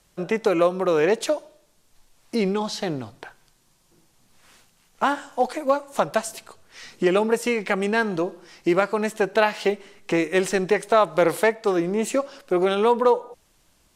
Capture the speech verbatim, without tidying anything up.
tantito el hombro derecho y no se nota. Ah, ok, bueno, fantástico. Y el hombre sigue caminando y va con este traje que él sentía que estaba perfecto de inicio, pero con el hombro